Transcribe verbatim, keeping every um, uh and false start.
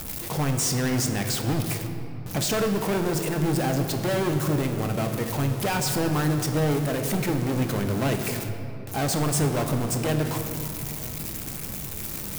Bitcoin series next week. I've started recording those interviews as of today, including one about Bitcoin gas flow mining today that I think you're really going to like. I also want to say welcome once again to